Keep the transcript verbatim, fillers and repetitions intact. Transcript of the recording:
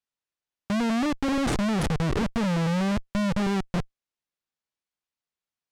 Mmemme ekeresimesi bụ oke mmemme ndị ụka.